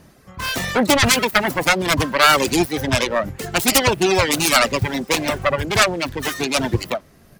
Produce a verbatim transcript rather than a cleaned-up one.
Últimamente estamos pasando una temporada de crisis en Oregón, así que decidí venir a la casa de empeño para vender algunas cosas que ya necesitamos.